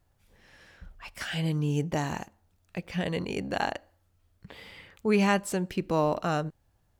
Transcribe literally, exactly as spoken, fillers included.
I kind of need that. I kind of need that. We had some people um,